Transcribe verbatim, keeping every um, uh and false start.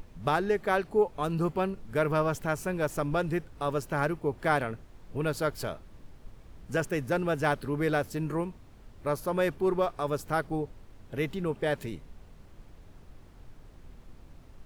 बाल्यकालको अन्धोपन गर्भावस्थासँग सम्बन्धित अवस्थाहरूको कारण हुन सक्छ, जस्तै जन्मजात रुबेला सिन्ड्रोम र समयपूर्व अवस्थाको रेटिनोप्याथी।